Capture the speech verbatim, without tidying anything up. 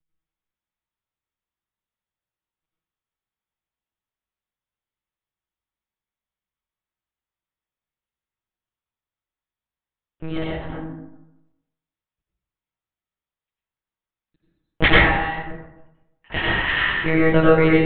Yeah. You're so pretty.